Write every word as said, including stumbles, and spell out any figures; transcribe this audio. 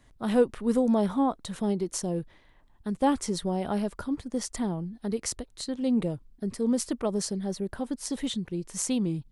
I hope with all my heart to find it so, and that is why I have come to this town and expect to linger until Mister Brotherson has recovered sufficiently to see me.